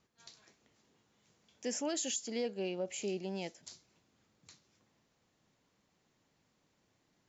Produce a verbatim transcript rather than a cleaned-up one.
ты слышишь телегой вообще или нет